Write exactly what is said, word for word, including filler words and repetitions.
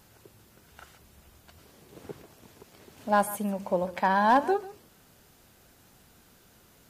Lacinho colocado.